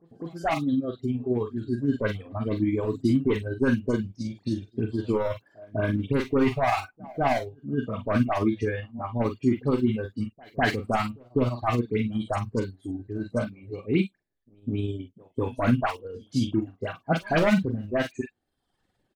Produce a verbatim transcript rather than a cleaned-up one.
不知道你有没有听过，就是日本有那个旅游景点的认证机制，就是说，呃，你可以规划绕日本环岛一圈，然后去特定的景盖个章，最后他会给你一张证书，就是证明说，哎，你有环岛的记录这样。啊，台湾可能比较缺，